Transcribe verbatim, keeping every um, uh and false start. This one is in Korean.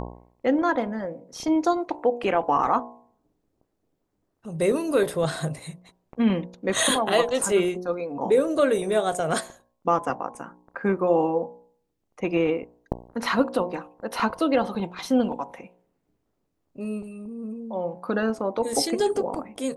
옛날에는 신전 떡볶이라고 알아? 아, 매운 걸 좋아하네. 응, 매콤하고 막 알지? 자극적인 거. 매운 걸로 유명하잖아. 맞아, 맞아. 그거 되게 자극적이야. 자극적이라서 그냥 맛있는 것 같아. 음, 어, 그래서 근데 떡볶이 신전 좋아해. 떡볶이,